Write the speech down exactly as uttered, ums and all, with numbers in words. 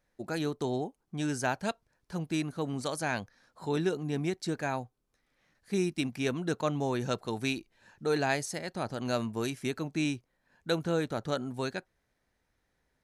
các yếu tố như giá thấp, thông tin không rõ ràng, khối lượng niêm yết chưa cao. Khi tìm kiếm được con mồi hợp khẩu vị, đội lái sẽ thỏa thuận ngầm với phía công ty, đồng thời thỏa thuận với các